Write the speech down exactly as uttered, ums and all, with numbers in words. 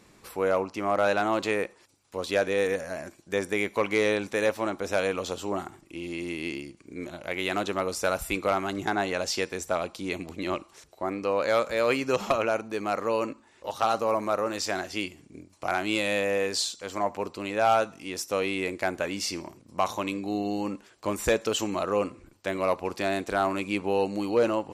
Fue a última hora de la noche, pues ya de, desde que colgué el teléfono empecé a ver los Osasuna. Y aquella noche me acosté a las cinco de la mañana y a las siete estaba aquí en Buñol. Cuando he, he oído hablar de Marrón, ojalá todos los marrones sean así. Para mí es, es una oportunidad y estoy encantadísimo. Bajo ningún concepto es un marrón. Tengo la oportunidad de entrenar a un equipo muy bueno,